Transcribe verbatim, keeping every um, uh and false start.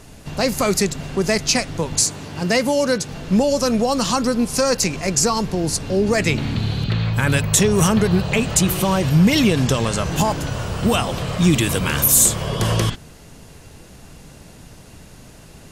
They've voted with their checkbooks, and they've ordered more than one hundred thirty examples already. And at two hundred eighty-five million dollars a pop, well, you do the maths.